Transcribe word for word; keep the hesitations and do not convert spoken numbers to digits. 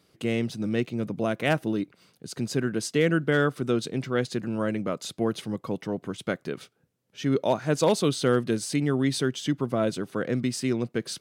Games and the Making of the Black Athlete is considered a standard bearer for those interested in writing about sports from a cultural perspective. She has also served as Senior Research Supervisor for N B C Olympic